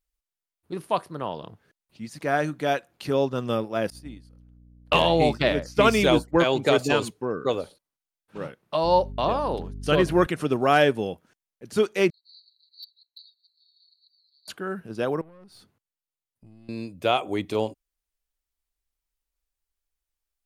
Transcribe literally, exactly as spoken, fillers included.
Who the fuck's Manolo? He's the guy who got killed in the last season. Oh, okay. He's, Sonny He's was working for the Spurs. Brother. Right. Oh, oh. Yeah. Sonny's so, working for the rival. And so, hey, Oscar, is that what it was? That we don't.